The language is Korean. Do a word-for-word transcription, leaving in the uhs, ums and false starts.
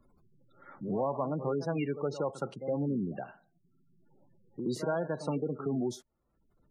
모압 왕은 더 이상 이룰 것이 없었기 때문입니다. 이스라엘 백성들은 그 모습